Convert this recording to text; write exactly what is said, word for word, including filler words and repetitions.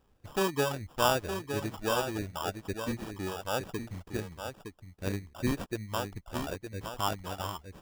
foregoing product, it is rather not a deficiency of marketing things, and increased and multiplied in as time went on.